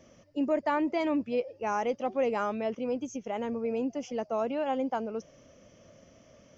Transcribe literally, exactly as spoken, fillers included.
Importante non piegare troppo le gambe, altrimenti si frena il movimento oscillatorio rallentando lo